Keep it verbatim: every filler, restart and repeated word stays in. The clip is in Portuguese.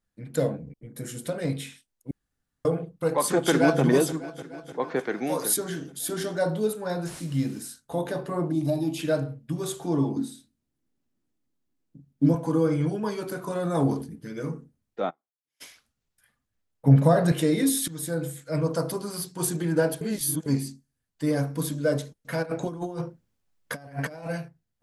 Então, então justamente. Então, pra, Qual que se foi eu a tirar pergunta duas, mesmo? Qual que foi a ó, pergunta? se eu, se eu jogar duas moedas seguidas, qual que é a probabilidade de eu tirar duas coroas? Uma coroa em uma e outra coroa na outra, entendeu? Tá. Concorda que é isso? Se você anotar todas as possibilidades possíveis, tem a possibilade de cara coroa, cara a cara.